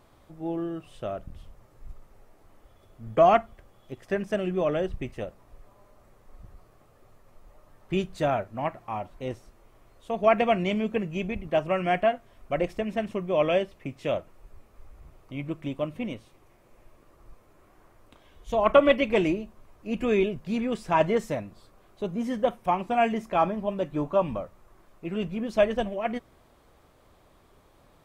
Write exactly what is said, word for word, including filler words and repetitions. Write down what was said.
Google search. Dot extension will be always feature. Feature, not R S. So whatever name you can give it, it does not matter, but extension should be always feature. You need to click on finish. So automatically it will give you suggestions. So this is the functionality is coming from the Cucumber. It will give you suggestion what is